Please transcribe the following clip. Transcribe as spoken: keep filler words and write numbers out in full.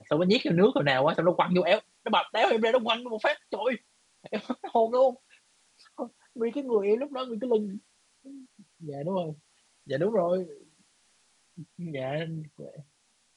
xong nó nhét vô nước rồi nào quá, xong nó quăng vô eo, nó bật đéo em ra, nó quăng một phát, trời ơi, em hết hồn luôn. Vì cái người em lúc đó, vì cái lưng. Dạ đúng rồi, dạ đúng rồi. Dạ